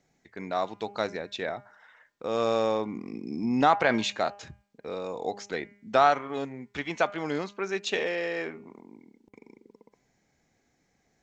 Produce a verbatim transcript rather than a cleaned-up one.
când a avut ocazia aceea, n-a prea mișcat Oxlade. Dar în privința primului unsprezece